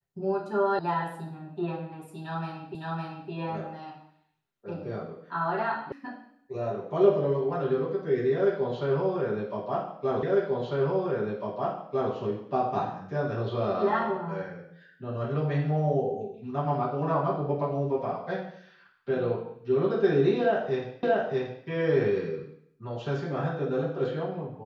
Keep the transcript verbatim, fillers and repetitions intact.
mucho la si me entiende, si no me enti no me Claro, entiende. te Eh, entiendo. ahora Claro, Paula, pero lo bueno, yo lo que te diría de consejo de de papá, claro, de consejo de de papá, claro, soy papá, ¿entiendes? O sea, claro, eh, no no es lo mismo una mamá con una mamá que un papá con un papá, ¿ok? Pero yo lo que te diría es es que, no sé si me vas a entender la expresión,